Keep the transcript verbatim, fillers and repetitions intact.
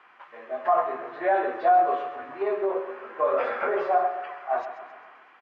En la parte industrial, echando, suspendiendo, todas las empresas.